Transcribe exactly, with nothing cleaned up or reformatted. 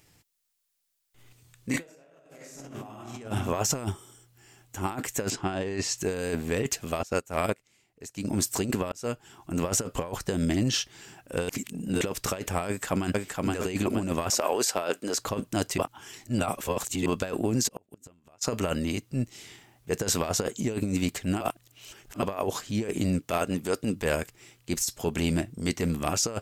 Gestern war hier Wassertag, das heißt äh, Weltwassertag. Es ging ums Trinkwasser und Wasser braucht der Mensch. Äh, ich glaube, drei Tage kann man, kann man in der Regel ohne Wasser aushalten. Das kommt natürlich nach. Aber bei uns auf unserem Wasserplaneten wird das Wasser irgendwie knapp. Aber auch hier in Baden-Württemberg gibt es Probleme mit dem Wasser.